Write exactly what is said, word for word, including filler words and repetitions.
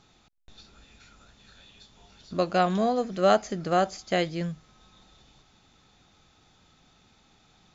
богомолов двадцать двадцать один